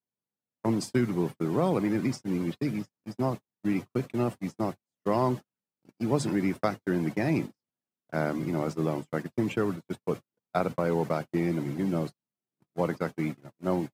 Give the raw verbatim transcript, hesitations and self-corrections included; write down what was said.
unsuitable for the role. I mean, at least in the English league, he's, he's not really quick enough. He's not strong. He wasn't really a factor in the game, um, you know, as a lone striker. Tim Sherwood has just put Adebayor back in. I mean, who knows what exactly, you know, no